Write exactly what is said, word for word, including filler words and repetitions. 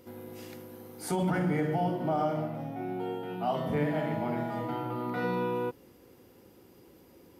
So bring me a boat, man, I'll pay any money.